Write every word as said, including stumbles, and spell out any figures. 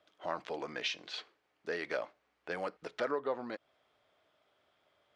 harmful emissions. There you go. They want the federal government